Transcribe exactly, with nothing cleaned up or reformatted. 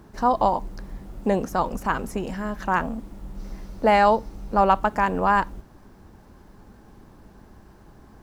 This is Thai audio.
เข้าออกหนึ่ง สอง สาม สี่ ห้าครั้งแล้วเรารับประกันว่า